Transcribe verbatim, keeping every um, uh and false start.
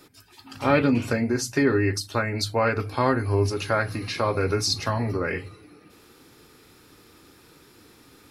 I don't think this theory explains why the particles attract each other this strongly.